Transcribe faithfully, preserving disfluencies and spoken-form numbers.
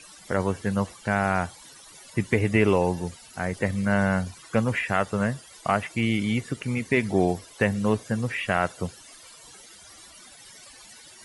Pra você não ficar se perder logo. Aí termina ficando chato, né? Acho que isso que me pegou. Terminou sendo chato.